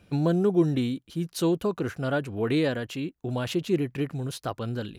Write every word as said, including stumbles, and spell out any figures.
मन्नुगुंडी ही चवथो कृष्णराज वोडेयाराची उमाशेची रिट्रीट म्हूण स्थापन जाल्ली.